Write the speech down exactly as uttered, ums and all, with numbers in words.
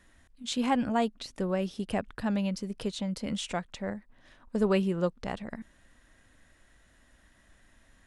She hadn't liked the way he kept coming into the kitchen to instruct her, or the way he looked at her.